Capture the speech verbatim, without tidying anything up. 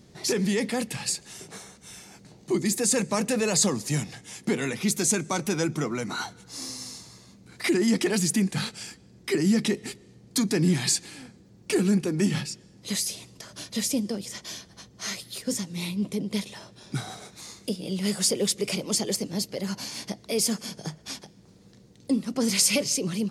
Le envié cartas. Pudiste ser parte de la solución, pero elegiste ser parte del problema. Creía que eras distinta. Creía que tú tenías, que lo entendías. Lo siento, lo siento, ayuda. Ayúdame a entenderlo. Y luego se lo explicaremos a los demás, pero eso no podrá ser si morimos.